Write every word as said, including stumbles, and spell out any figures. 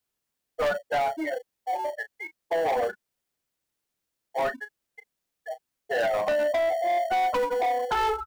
Starting down here, forward, or just down.